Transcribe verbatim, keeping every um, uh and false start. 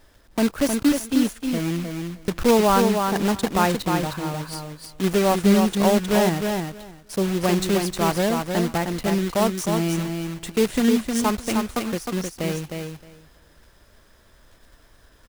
When Christmas Eve came, the poor one had not a bite in the house, either of meat or bread. So he went to his brother and begged him in God's name to give him something for Christmas Day.